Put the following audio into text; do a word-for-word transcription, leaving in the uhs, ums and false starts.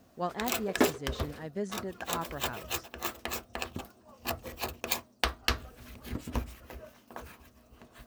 While at the exposition, I visited the Opera House.